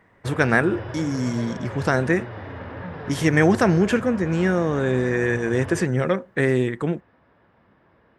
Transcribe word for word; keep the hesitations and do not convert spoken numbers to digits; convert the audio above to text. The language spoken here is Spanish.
su canal y, y justamente dije, me gusta mucho el contenido de, de este señor. Eh, ¿cómo,